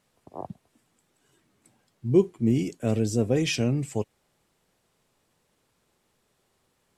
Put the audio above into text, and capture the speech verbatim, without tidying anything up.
Book me a reservation for